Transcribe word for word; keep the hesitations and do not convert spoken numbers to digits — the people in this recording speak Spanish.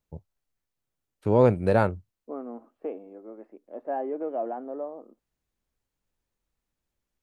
Supongo que entenderán. Bueno, sí, yo creo que sí. O sea, yo creo que hablándolo